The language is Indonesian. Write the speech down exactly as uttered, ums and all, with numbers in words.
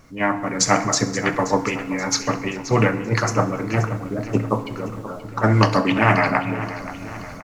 ya pada saat masih menjadi Tokopedia seperti itu, dan ini customer-nya kemudian TikTok juga kan notabene anak-anak muda.